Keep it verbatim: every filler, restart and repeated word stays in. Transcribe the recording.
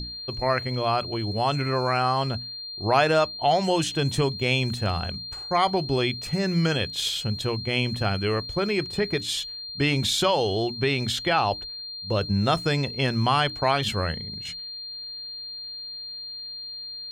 the parking lot. We wandered around right up almost until game time, probably ten minutes until game time. There were plenty of tickets being sold, being scalped, but nothing in my price range.